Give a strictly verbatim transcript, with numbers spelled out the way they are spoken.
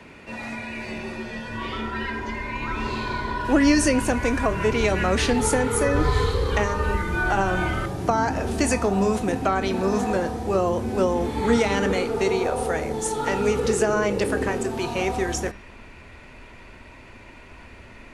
We're using something called video motion sensing, and um, bo physical movement, body movement, will, will reanimate video frames. And we've designed different kinds of behaviors that